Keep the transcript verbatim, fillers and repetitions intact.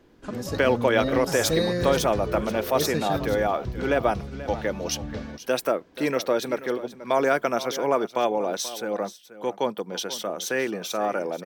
pelko ja groteski, mutta toisaalta tämmöinen fasinaatio ja ylevän kokemus. Tästä kiinnostaa esimerkiksi, mä olin aikanaan Olavi Paavolaisseuran kokoontumisessa Seilin saarella,